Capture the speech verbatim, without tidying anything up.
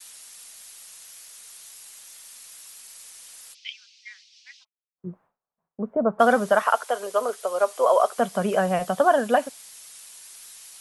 بُصّي، بستغرب بصراحة أكتر نظام استغربته أو أكتر طريقة، هي تعتبر الlife